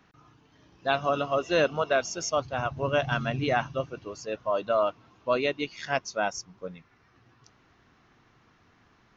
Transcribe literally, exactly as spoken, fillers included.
در حال حاضر ما در سه سال تحقق عملی اهداف توسعه پایدار باید یک خط رسم کنیم.